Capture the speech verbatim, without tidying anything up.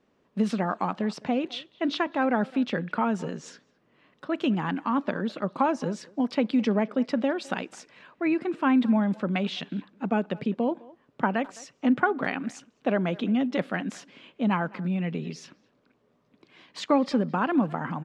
Visit our authors page and check out our featured causes. Clicking on authors or causes will take you directly to their sites, where you can find more information about the people, products, and programs that are making a difference in our communities. Scroll to the bottom of our home